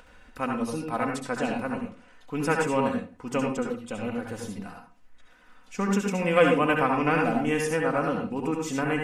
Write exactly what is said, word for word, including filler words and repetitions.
하는 것은 바람직하지 않다며 군사 지원에 부정적 입장을 밝혔습니다. 숄츠 총리가 이번에 방문한 남미의 세 나라는 모두 지난해